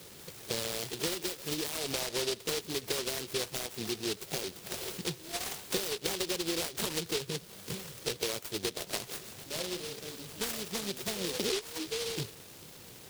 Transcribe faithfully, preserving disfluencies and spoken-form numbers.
Uh, we're going to get to the hour mark where we'll personally go round to your house and give you a taste. So, now they're going to be like commenting. If they actually get that back. No, no, no, no, no.